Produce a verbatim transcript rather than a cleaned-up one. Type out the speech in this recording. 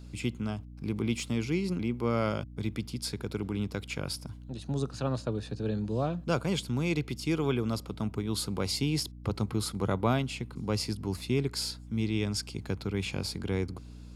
исключительно либо личная жизнь, либо репетиции, которые были не так часто. То есть музыка все равно с тобой все это время была? Да, конечно, мы репетировали, у нас потом появился басист, потом появился барабанщик, басист был Феликс Миренский, который сейчас играет